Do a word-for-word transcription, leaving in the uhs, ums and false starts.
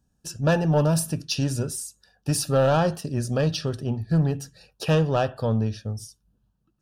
Many monastic cheeses, this variety is matured in humid, cave-like conditions.